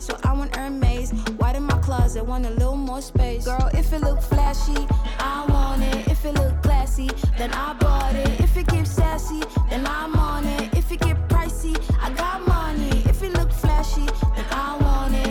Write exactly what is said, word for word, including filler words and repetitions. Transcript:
So I want Hermes, white in my closet, want a little more space. Girl, if it look flashy, I want it. If it look classy, then I bought it. If it gets sassy, then I'm on it. If it get pricey, I got money. If it look flashy, then I want it.